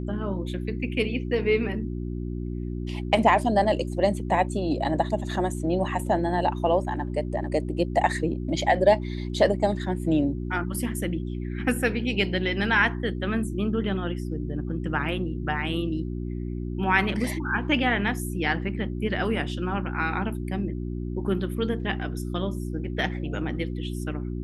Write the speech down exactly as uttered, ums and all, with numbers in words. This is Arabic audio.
وشفتك كارير تماما. انت عارفه ان انا الاكسبيرينس بتاعتي انا داخله في الخمس سنين وحاسه ان انا لا خلاص انا بجد انا بجد جبت اخري، مش قادره مش قادره اكمل خمس سنين. اه بصي حاسه بيكي حاسه بيكي جدا، لان انا قعدت الثمان سنين دول يا نهار اسود، انا كنت بعاني بعاني معاناه. بصي قعدت اجي على نفسي على فكره كتير قوي عشان اعرف اعرف اكمل، وكنت المفروض اترقى بس خلاص جبت اخري بقى، ما قدرتش الصراحه.